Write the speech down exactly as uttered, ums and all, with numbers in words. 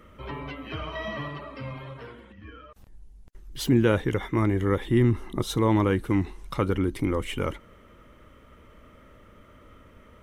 Bismillahirrahmanirrahim. Assalomu alaykum, qadrli tinglovchilar.